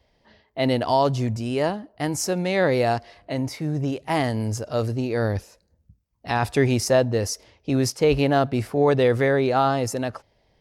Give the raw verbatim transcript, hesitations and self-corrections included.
and in all Judea and Samaria, and to the ends of the earth. After he said this, he was taken up before their very eyes, and a